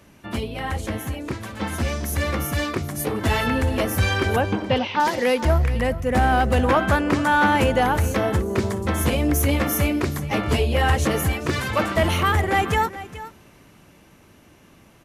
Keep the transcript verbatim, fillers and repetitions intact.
وقت الحرج لتراب الوطن ما يتأخروا. سم سم سم الجياش سم وقت الحرج